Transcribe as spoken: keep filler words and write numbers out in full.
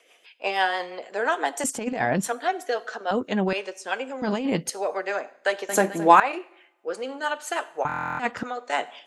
And they're not meant to stay there. And sometimes they'll come out in a way that's not even related to what we're doing. Like, it's like, like, like why? Wasn't even that upset. Why did I come out then?